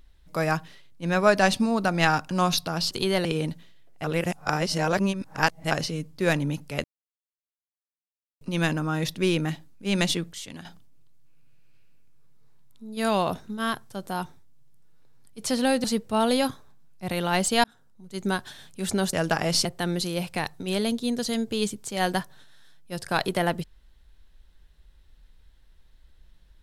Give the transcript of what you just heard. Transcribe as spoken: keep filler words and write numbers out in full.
niin me voitaisiin muutamia nostaa itseliin, eli siellä työnimikkeitä nimenomaan just viime, viime syksynä. Joo, mä tota, itse asiassa löytyisi paljon erilaisia, mutta sitten mä just nostin sieltä esiin tämmöisiä ehkä mielenkiintoisempia sit sieltä, jotka itsellä